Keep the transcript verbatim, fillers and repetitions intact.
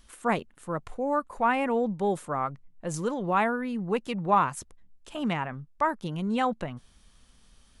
fright for a poor, quiet old bullfrog as little wiry, wicked Wasp came at him, barking and yelping.